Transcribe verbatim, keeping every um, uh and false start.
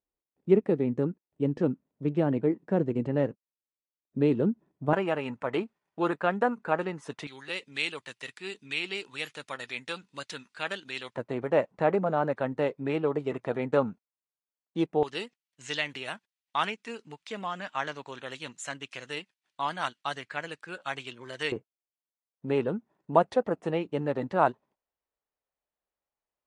இருக்க வேண்டும் என்றும் விஞ்ஞானிகள் கருதுகின்றனர். மேலும் வரையறையின்படி ஒரு கண்டம் கடலின் சுற்றியுள்ள மேலோட்டத்திற்கு மேலே உயர்த்தப்பட வேண்டும் மற்றும் கடல் மேலோட்டத்தை விட தடிமனான கண்ட மேலோடு இருக்க வேண்டும். இப்போது ஜிலாண்டியா அனைத்து முக்கியமான அளவுகோல்களையும் சந்திக்கிறது, ஆனால் அது கடலுக்கு அடியில் உள்ளது. மேலும் மற்ற பிரச்சினை என்னவென்றால்